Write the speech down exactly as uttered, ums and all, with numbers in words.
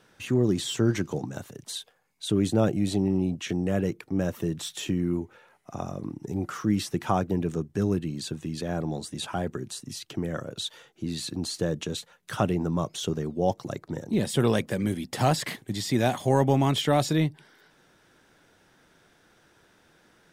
purely surgical methods. So he's not using any genetic methods to um, increase the cognitive abilities of these animals, these hybrids, these chimeras. He's instead just cutting them up so they walk like men. Yeah, sort of like that movie Tusk. Did you see that horrible monstrosity?